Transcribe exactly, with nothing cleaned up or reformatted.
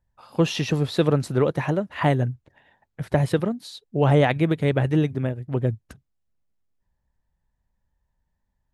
خش شوفي في سيفرنس دلوقتي حالا حالا. افتحي سيفرنس وهيعجبك، هيبهدلك دماغك بجد.